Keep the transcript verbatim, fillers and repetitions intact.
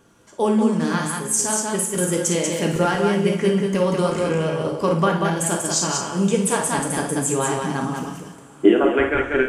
O lună astăzi, șaptesprezece februarie, de când Teodor Corban m-a lăsat așa, înghețat, a lăsat în ziua aia când am aflat. El a plecat, cred